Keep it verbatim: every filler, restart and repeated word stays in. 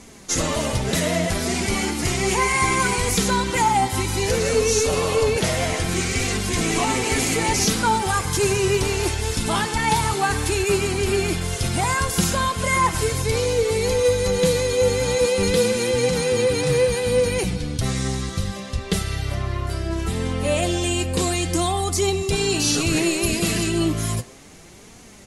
Sobrevivi. Eu sobrevivi. Eu sobrevivi. Por isso estou aqui. Olha eu aqui. Eu sobrevivi. Ele cuidou de mim.